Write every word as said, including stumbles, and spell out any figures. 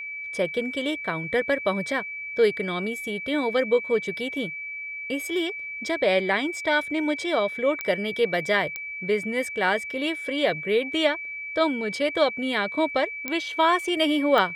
Check in के लिए counter पर पहुँचा तो इकोनॉमी सीटें ओवरबुक हो चुकी थीं, इसलिए जब एयरलाइन स्टाफ ने मुझे ऑफ़लोड करने के बजाय बिज़नेस क्लास के लिए फ्री अपग्रेड दिया तो मुझे तो अपनी आँखों पर विश्वास ही नहीं हुआ।